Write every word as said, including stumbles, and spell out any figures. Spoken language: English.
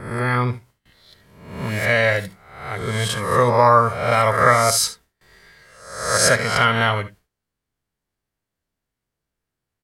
Um, yeah, like we mentioned, Crowbar, Battlecross. Our second time now with